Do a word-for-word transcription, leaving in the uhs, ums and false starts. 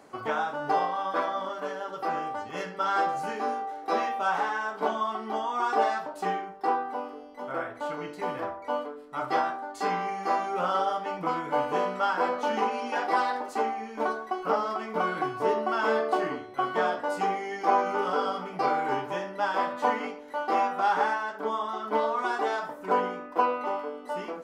I've got one elephant in my zoo. If I had one more, I'd have two. Alright, show me two now. I've got two hummingbirds in my tree. I've got two hummingbirds in my tree. I've got two hummingbirds in my tree. If I had one more, I'd have three. See?